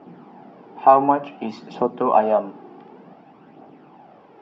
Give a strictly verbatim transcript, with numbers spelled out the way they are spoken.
How much is Soto Ayam?